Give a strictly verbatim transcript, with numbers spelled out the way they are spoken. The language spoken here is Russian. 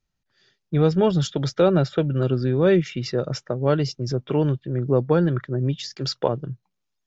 Невозможно, чтобы страны, особенно развивающиеся, оставались незатронутыми глобальным экономическим спадом.